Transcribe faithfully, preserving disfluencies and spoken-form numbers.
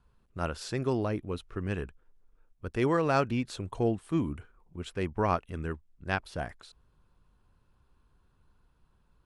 Not a single light was permitted, but they were allowed to eat some cold food, which they brought in their knapsacks.